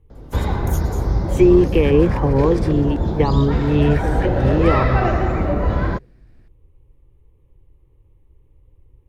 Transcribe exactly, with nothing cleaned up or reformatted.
自己可以任意使用